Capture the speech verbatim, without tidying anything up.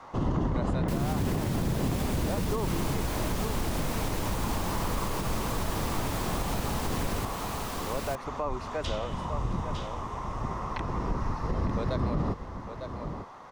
Красота! Готов! Вот так, что повыше казалось. Вот так можно. Вот так можно.